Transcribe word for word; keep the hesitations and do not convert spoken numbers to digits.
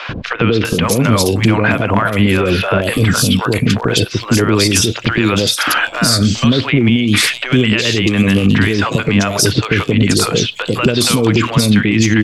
For those that don't know, we don't have an army of uh, interns working for us. It's literally just the three of us. Um, mostly me doing the editing, and then Dre's helping me out with the social media posts. But let us know which ones are easier